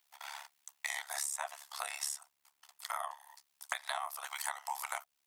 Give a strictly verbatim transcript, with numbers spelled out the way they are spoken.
in seventh place. Um, and now I feel like we're kind of moving up